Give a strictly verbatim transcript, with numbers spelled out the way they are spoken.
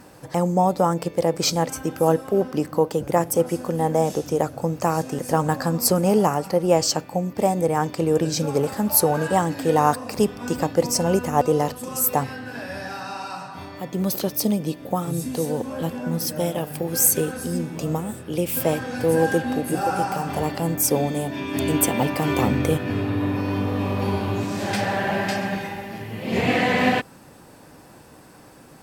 È un modo anche per avvicinarsi di più al pubblico che grazie ai piccoli aneddoti raccontati tra una canzone e l'altra riesce a comprendere anche le origini delle canzoni e anche la criptica personalità dell'artista. A dimostrazione di quanto l'atmosfera fosse intima, l'effetto del pubblico che canta la canzone insieme al cantante.